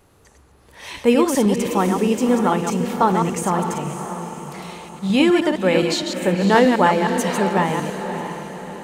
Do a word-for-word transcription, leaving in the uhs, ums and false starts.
They also need to find reading and writing fun and exciting. You are the bridge from no way to hooray.